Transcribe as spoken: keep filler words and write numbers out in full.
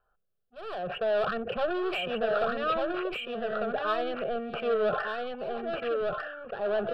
Yeah, so I'm Kelly. She's a pronoun. I am into. I am into. I went to